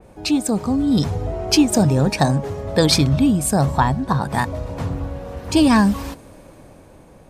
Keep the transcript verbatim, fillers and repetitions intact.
制作工艺、制作流程都是绿色环保的。这样